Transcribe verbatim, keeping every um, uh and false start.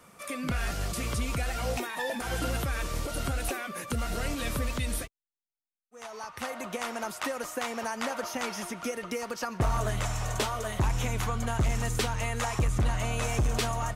Well, I played the game and I'm still the same, and I never changed it to get a deal, but I'm ballin', ballin'. I came from nothing to something like it's nothing, yeah, you know I